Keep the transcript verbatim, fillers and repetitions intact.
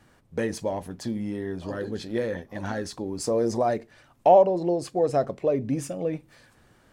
baseball for two years, right? Which, yeah, in high school. So it's like all those little sports I could play decently,